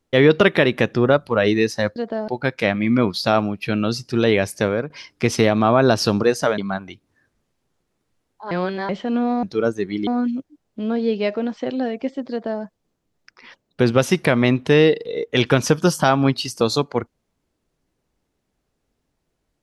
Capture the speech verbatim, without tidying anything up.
Y había otra caricatura por ahí de esa Trataba. época que a mí me gustaba mucho, no sé si tú la llegaste a ver, que se llamaba Las sombrías aventuras de Mandy, Una, esa no, aventuras de Billy. no, no llegué a conocerla. ¿De qué se trataba? Pues básicamente eh, el concepto estaba muy chistoso porque